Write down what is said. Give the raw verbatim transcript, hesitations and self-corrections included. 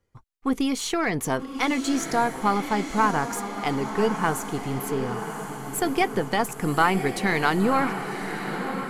with the assurance of ENERGY STAR qualified products and the Good Housekeeping seal. So get the best combined return on your